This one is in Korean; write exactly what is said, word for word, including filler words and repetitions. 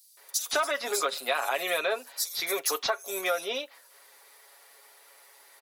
복잡해지는 것이냐, 아니면은 지금 교착 국면이